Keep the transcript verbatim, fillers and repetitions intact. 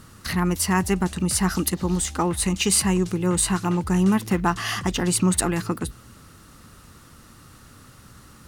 ათრამეტ საათზე ბათუმის სახელმწიფო მუსიკალურ ცენტრში საიუბილეო საღამო გაიმართება. აჭარის მოსწავლე ახალგაზრდა